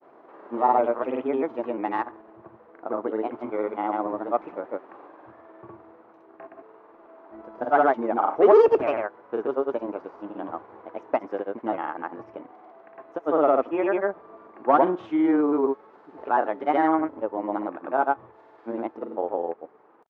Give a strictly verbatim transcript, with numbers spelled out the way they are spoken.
Var religiosi gentlemen of which entered now over the people. The sunlight needs a holy pair. Those things are just, you know, expensive. No, no, not in the skin. So up here, once you slide it down, it will move up, moving into the bowl.